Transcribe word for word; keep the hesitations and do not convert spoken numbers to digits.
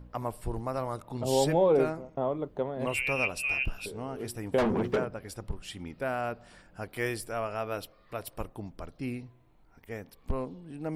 amb el format, amb el concepte nostre de les tapes, no? Aquesta informalitat, aquesta proximitat, aquests a vegades plats per compartir, aquests, però una